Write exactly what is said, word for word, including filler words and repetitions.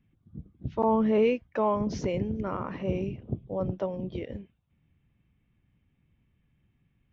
放起鋼線拿起運動員